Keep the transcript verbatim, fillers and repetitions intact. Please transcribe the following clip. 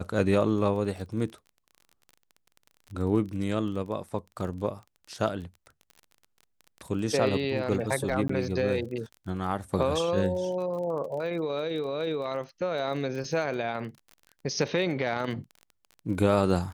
لك ادي يلا وادي حكمته. جاوبني يلا بقى، فكر بقى، شقلب. تدخليش ده على ايه يا عم جوجل بس الحاج، وتجيب عاملة ازاي الاجابات، دي؟ انا عارفك غشاش. اه ايوه ايوه ايوه عرفتها يا عم، دي سهلة يا عم، السفنجة يا عم. جدع.